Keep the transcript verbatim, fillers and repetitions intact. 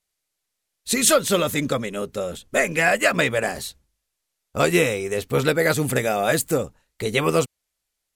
Si son solo cinco minutos. Venga, llama y verás. Oye, y después le pegas un fregado a esto, que llevo dos